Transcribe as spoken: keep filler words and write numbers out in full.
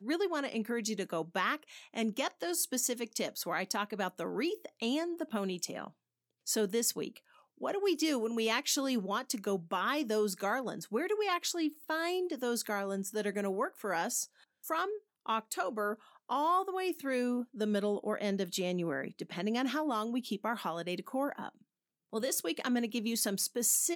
really want to encourage you to go back and get those specific tips where I talk about the wreath and the ponytail. So this week, what do we do when we actually want to go buy those garlands? Where do we actually find those garlands that are going to work for us from October all the way through the middle or end of January, depending on how long we keep our holiday decor up? Well, this week, I'm going to give you some specific